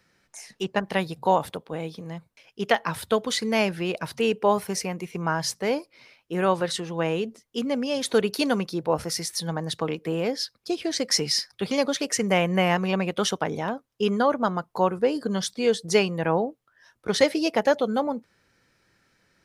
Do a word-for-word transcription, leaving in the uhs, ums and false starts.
Ήταν τραγικό αυτό που έγινε. Ήταν αυτό που συνέβη, αυτή η υπόθεση, αν τη θυμάστε, η Roe versus Wade, είναι μια ιστορική νομική υπόθεση στις Ηνωμένες Πολιτείες και έχει ως εξής. Το χίλια εννιακόσια εξήντα εννέα, μιλάμε για τόσο παλιά, η Νόρμα Μακκόρβεϊ, γνωστή ως Jane Roe, προσέφυγε κατά των νόμων